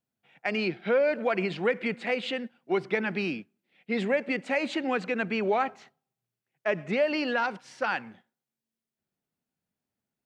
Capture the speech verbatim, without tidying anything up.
And he heard what his reputation was going to be. His reputation was going to be what? A dearly loved son.